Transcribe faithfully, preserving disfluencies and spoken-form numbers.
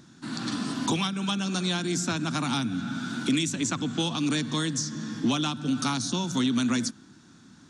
Kung ano man ang nangyari sa nakaraan, inisa-isa ko po ang records, wala pong kaso for human rights